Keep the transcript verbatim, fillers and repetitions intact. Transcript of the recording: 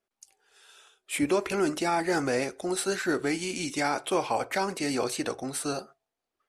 许多评论家认为公司是唯一一家做好章节游戏的公司。